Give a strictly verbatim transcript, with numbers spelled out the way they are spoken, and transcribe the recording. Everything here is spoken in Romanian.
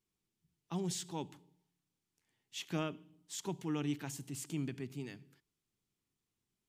au un scop și că scopul lor e ca să te schimbe pe tine.